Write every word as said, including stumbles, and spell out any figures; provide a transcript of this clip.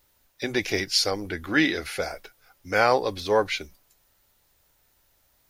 Indicates some degree of fat malabsorption.